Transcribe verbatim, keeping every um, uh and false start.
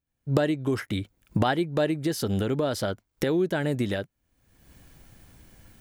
बारीक गोश्टी, बारीक बारीक जे संदर्भ आसात, तेवूय ताणें दिल्यात.